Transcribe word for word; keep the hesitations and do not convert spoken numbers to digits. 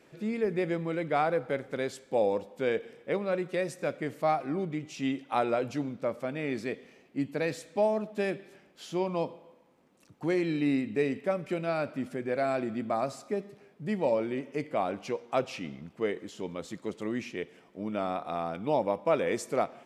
Il Tile deve omologare per tre sport. È una richiesta che fa l'U D C alla Giunta Fanese. I tre sport sono quelli dei campionati federali di basket, di volley e calcio a cinque. Insomma, si costruisce una uh, nuova palestra.